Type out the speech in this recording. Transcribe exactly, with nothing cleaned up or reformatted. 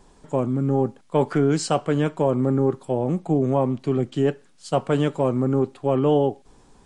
กรมนุษย์ก็คือทรัพยากรมนุษย์ของคู่ร่วมธุรกิจทรัพยากรมนุษย์ทั่วโลก